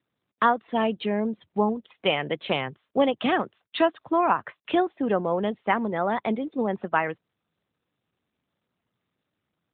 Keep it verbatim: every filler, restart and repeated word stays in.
Outside germs won't stand a chance. When it counts, trust Clorox. Kill Pseudomonas, Salmonella, and influenza virus.